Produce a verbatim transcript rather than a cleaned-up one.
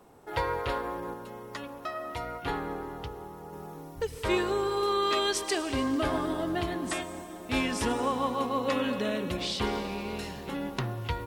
A few stolen moments is all that we share.